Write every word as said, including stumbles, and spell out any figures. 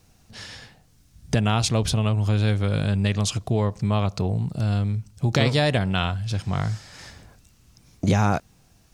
Daarnaast loopt ze dan ook nog eens even een Nederlands record op de marathon. Um, hoe kijk jij daarna, zeg maar? Ja,